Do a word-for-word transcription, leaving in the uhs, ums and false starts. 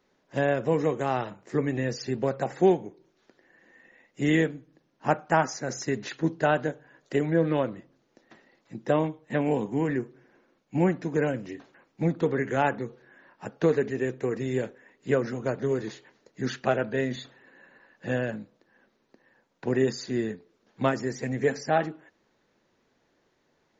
é, vão jogar Fluminense e Botafogo, e a taça a ser disputada tem o meu nome. Então, é um orgulho muito grande. Muito obrigado a toda a diretoria e aos jogadores, e os parabéns é, por esse, mais esse aniversário.